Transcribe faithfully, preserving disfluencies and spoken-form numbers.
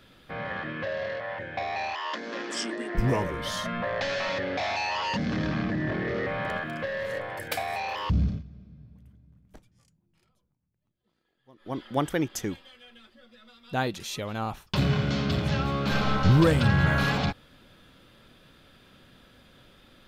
Jimmy Brothers. One, one twenty-two. Now you're just showing off. Rain Man.